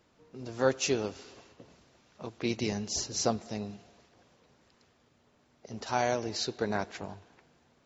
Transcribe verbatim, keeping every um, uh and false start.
the virtue of obedience is something entirely supernatural.